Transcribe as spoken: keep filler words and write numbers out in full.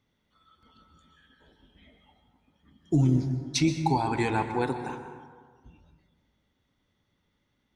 Un chico abrió la puerta.